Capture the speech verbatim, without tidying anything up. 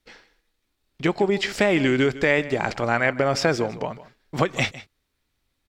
Djokovic fejlődött-e egyáltalán ebben a szezonban? Vagy